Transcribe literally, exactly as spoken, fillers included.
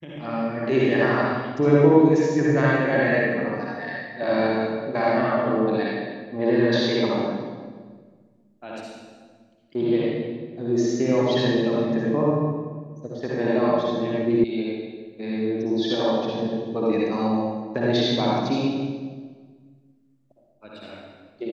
अ, ठीक है, हाँ। तो मेरे को इस इस गाने का डायरेक्टर पता है। अ, गाना वो वाला है, मेरे रश के कमल। अच्छा। ठीक है। अब इसके ऑप्शन देता हूँ मैं तेरे को। सबसे पहला ऑप्शन है कि ए, दूसरा ऑप्शन मैं तेरे को देता हूँ, तनिष्क बागची। अच्छा। ठीक